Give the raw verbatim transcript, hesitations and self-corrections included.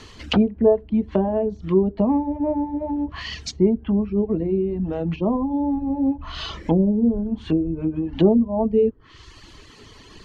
Qu'il pleuve, qu'il fasse beau temps, c'est toujours les mêmes gens. On se donne rendez-vous.